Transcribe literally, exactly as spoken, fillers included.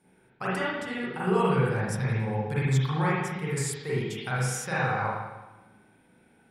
I don't do a lot of events anymore, but it was great to give a speech at a sellout